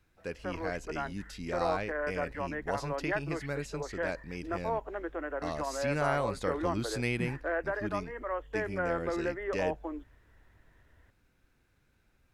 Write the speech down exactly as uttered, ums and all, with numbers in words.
that he has a U T I and he wasn't taking his medicine, so that made him uh, senile and start hallucinating, including thinking there was a dead